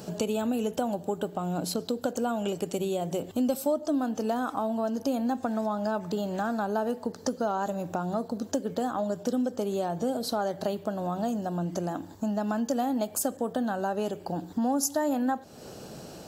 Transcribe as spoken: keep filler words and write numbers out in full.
தெரியாமல் இழுத்து அவங்க போட்டுப்பாங்க. ஸோ தூக்கத்தில் அவங்களுக்கு தெரியாது. இந்த ஃபோர்த்து மந்தில் அவங்க வந்துட்டு என்ன பண்ணுவாங்க அப்படின்னா நல்லாவே குப்புத்துக்க ஆரம்பிப்பாங்க. குப்புத்துக்கிட்டு அவங்க திரும்ப தெரியாது. ஸோ அதை ட்ரை பண்ணுவாங்க இந்த மந்தில். இந்த மந்தில் நெக் சப்போர்ட்டு நல்லாவே இருக்கும். மோஸ்ட்டாக என்ன